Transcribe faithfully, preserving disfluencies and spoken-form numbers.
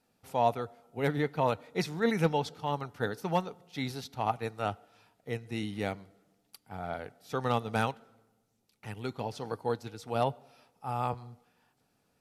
Father, whatever you call it. It's really the most common prayer. It's the one that Jesus taught in the in the um, uh, Sermon on the Mount, and Luke also records it as well. Um,